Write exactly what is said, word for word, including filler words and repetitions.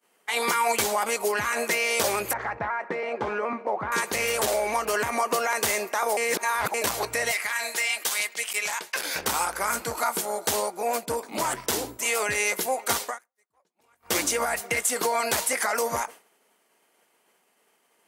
Ay, mau, you a vigulante, un tacatate, con un pocate, o modula, modula, dentavo, usted dejante, que piquila, acá en tu cafuco, guntu, muerto, tío, de fuca, práctico, pichiva de chico, natica luba.